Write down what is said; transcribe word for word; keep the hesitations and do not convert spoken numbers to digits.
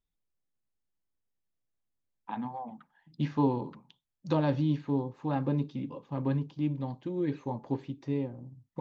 Ah non, il faut dans la vie, il faut faut un bon équilibre. Il faut un bon équilibre dans tout et il faut en profiter, heu,